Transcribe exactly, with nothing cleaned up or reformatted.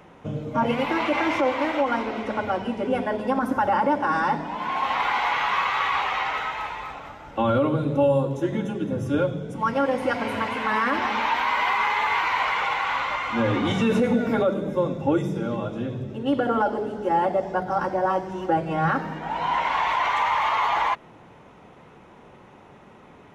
Hari ini kan kita show-nya mulai lebih cepat lagi, jadi energinya masih pada ada kan? 아, 여러분 더 즐길 준비 됐어요? Semuanya udah siap bersenang-senang? 네, 이제 세 곡 해가지고선 더 있어요 아직. Ini baru lagu tiga dan bakal ada lagi banyak.